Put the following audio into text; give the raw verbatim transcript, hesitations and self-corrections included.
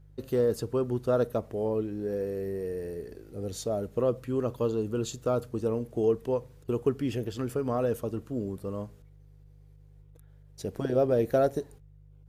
che se puoi buttare a capo il- eh, l'avversario, però è più una cosa di velocità, ti puoi tirare un colpo, te lo colpisci anche se non gli fai male, hai fatto il punto, no? Cioè, poi vabbè, i karate,